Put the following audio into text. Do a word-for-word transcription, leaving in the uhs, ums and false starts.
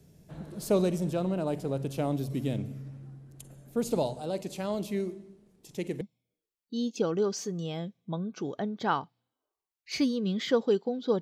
So, ladies and gentlemen, I'd like to let the challenges begin. First of all, I'd like to challenge you to take advantage. 一九六四年，蒙主恩照，是一名社会工作者。